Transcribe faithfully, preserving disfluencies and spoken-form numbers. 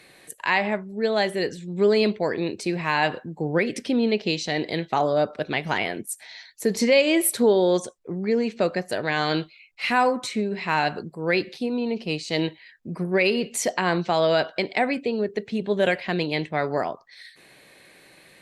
I have realized that it's really important to have great communication and follow-up with my clients. So today's tools really focus around how to have great communication, great um, follow-up, and everything with the people that are coming into our world.